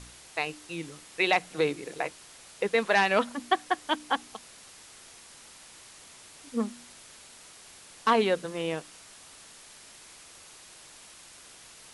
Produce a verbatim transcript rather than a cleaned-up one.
Tranquilo. Relax, baby, relax. Es temprano. Ay, Dios mío.